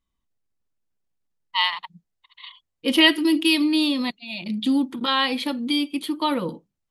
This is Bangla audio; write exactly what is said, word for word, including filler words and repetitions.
হ্যাঁ, এছাড়া তুমি কি এমনি মানে জুট বা এসব দিয়ে কিছু করো?